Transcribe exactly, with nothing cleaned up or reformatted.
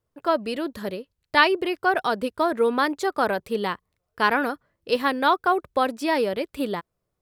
ଙ୍କ ବିରୁଦ୍ଧରେ ଟାଇବ୍ରେକର୍ ଅଧିକ ରୋମାଞ୍ଚକର ଥିଲା, କାରଣ ଏହା ନକ୍‌ଆଉଟ୍ ପର୍ଯ୍ୟାୟରେ ଥିଲା ।